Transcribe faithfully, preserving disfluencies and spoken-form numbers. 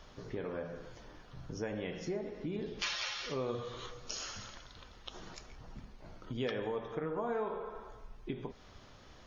первое занятие. И э, я его открываю и